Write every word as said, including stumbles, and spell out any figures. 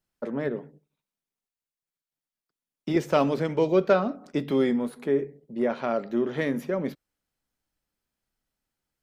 Armero. Y estábamos en Bogotá y tuvimos que viajar de urgencia, o mis